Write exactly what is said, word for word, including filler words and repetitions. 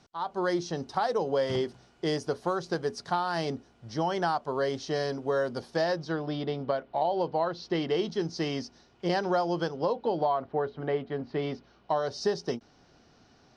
Operation Tidal Wave is the first of its kind joint operation where the feds are leading, but all of our state agencies and relevant local law enforcement agencies are assisting.